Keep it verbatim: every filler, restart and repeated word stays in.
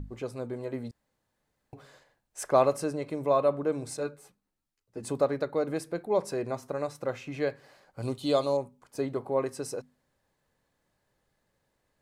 současné by měly víc. Skládat se s někým vláda bude muset. Teď jsou tady takové dvě spekulace. Jedna strana straší, že hnutí ANO chce jít do koalice s